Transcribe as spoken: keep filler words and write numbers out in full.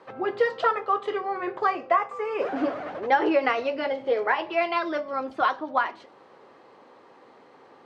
We're just trying to go to the room and play. That's it. No, you're not. You're going to sit right there in that living room so I can watch